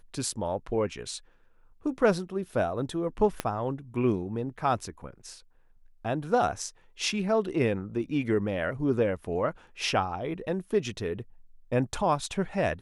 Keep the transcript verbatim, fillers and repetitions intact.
to small Porges, who presently fell into a profound gloom in consequence. And thus she held in the eager mare, who therefore shied and fidgeted, and tossed her head